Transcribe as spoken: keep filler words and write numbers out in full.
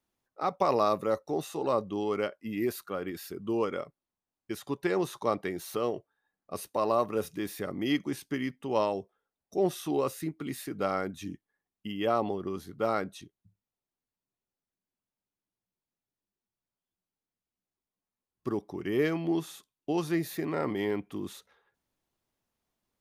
A palavra consoladora e esclarecedora. Escutemos com atenção as palavras desse amigo espiritual, com sua simplicidade e amorosidade. Procuremos os ensinamentos